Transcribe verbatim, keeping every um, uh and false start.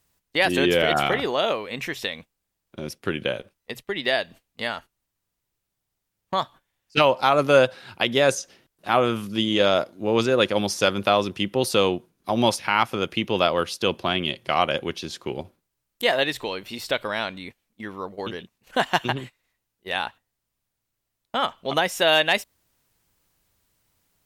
Yeah, so yeah. It's, it's pretty low. Interesting. It's pretty dead. It's pretty dead. Yeah. Huh. So out of the, I guess, out of the, uh, what was it, like almost seven thousand people? So almost half of the people that were still playing it got it, which is cool. Yeah, that is cool. If you stuck around, you, you're rewarded. Mm-hmm. Yeah. Oh, well, nice, uh, nice.